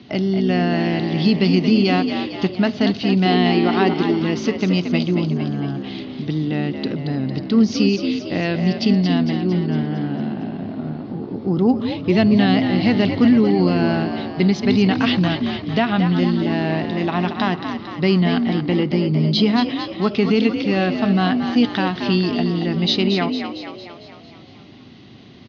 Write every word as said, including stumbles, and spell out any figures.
الهبة هدية تتمثل فيما يعادل ستمائة مليون بالتونسي، مئتين مليون أورو. إذا هذا الكل بالنسبة لنا احنا دعم للعلاقات بين البلدين من جهة، وكذلك فما ثقة في المشاريع